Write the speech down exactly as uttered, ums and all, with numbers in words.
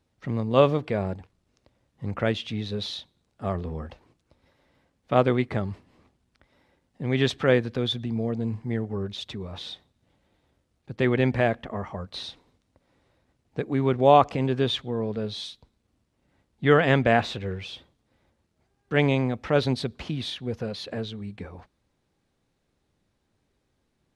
from the love of God in Christ Jesus our Lord. Father, we come, and we just pray that those would be more than mere words to us, but they would impact our hearts, that we would walk into this world as your ambassadors, bringing a presence of peace with us as we go.